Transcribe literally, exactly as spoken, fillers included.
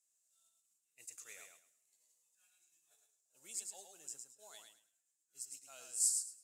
into Creole. The reason open is important is because